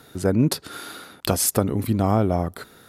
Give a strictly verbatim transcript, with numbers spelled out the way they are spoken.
sind, dass es dann irgendwie nahe lag.